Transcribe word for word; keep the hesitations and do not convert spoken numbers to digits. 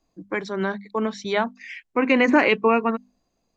personas que conocía, porque en esa época cuando